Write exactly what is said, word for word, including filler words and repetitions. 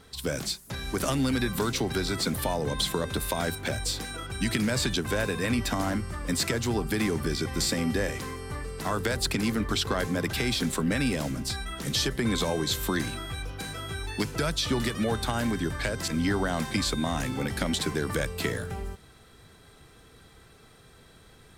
Vets. With unlimited virtual visits and follow-ups for up to five pets. You can message a vet at any time and schedule a video visit the same day. Our vets can even prescribe medication for many ailments, and shipping is always free. With Dutch, you'll get more time with your pets and year-round peace of mind when it comes to their vet care.